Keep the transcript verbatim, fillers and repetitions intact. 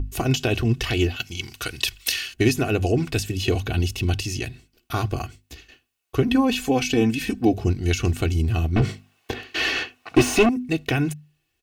Veranstaltungen teilnehmen könnt. Wir wissen alle warum, das will ich hier auch gar nicht thematisieren. Aber könnt ihr euch vorstellen, wie viele Urkunden wir schon verliehen haben? Es sind eine ganze